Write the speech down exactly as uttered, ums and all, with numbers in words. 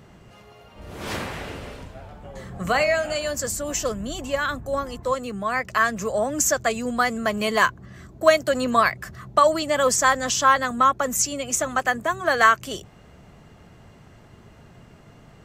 Viral ngayon sa social media ang kuhang ito ni Mark Andrew Ong sa Tayuman, Manila. Kwento ni Mark, pauwi na raw sana siya nang mapansin ng isang matandang lalaki